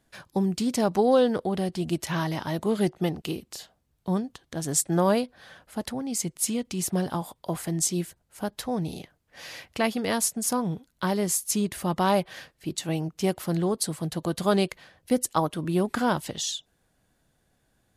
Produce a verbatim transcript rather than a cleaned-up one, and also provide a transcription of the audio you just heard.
um Dieter Bohlen oder digitale Algorithmen geht. Und, das ist neu, Fatoni seziert diesmal auch offensiv Fatoni. Gleich im ersten Song, Alles zieht vorbei, featuring Dirk von Lozo von Tokotronic, wird's autobiografisch.